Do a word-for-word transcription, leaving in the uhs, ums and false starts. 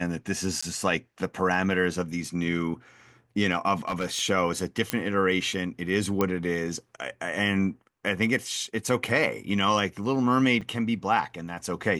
and that this is just like the parameters of these new, you know, of, of a show. It's a different iteration. It is what it is. I, and I think it's, it's okay. You know, like Little Mermaid can be black and that's okay.